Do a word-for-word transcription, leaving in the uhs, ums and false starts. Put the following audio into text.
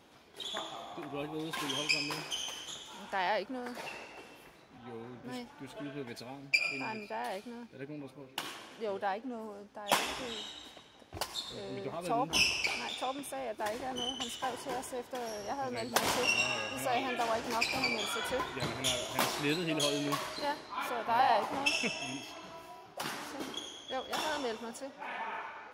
Du har ikke været ude at spille holdkamp nu? Der er ikke noget. Jo, du, du spiller på veteran. Nej, men der er ikke noget. Er der ikke nogen, der spurgte? Jo, der er ikke noget. Der er ikke... Øh, men du har Torben, nej, Torben sagde, at der ikke er noget. Han skrev til os efter, jeg havde meldt mig til. Så sagde han, at der var ikke nok, der havde meldt sig til. Ja, men han har, han har slettet hele holdet nu. Ja, så der er ikke noget. Så, jo, jeg havde meldt mig til.